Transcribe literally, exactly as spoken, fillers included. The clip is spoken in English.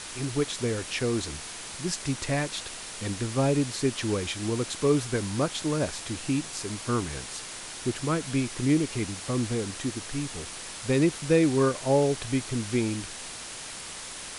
in which they are chosen. This detached and divided situation will expose them much less to heats and ferments, which might be communicated from them to the people, than if they were all to be convened